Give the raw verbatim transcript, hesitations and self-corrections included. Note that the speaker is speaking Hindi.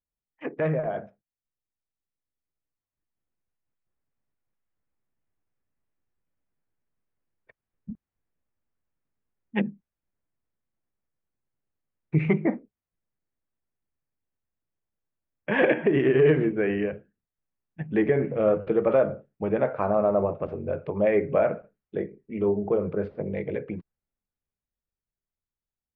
नहीं यार। ये भी सही है। लेकिन अ, तुझे पता है, मुझे ना खाना बनाना बहुत पसंद है, तो मैं एक बार लाइक लोगों को इम्प्रेस करने के लिए